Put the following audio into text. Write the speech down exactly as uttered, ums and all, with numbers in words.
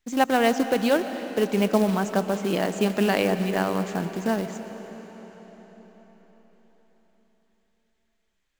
No sé si la palabra es superior, pero tiene como más capacidad. Siempre la he admirado bastante, ¿sabes?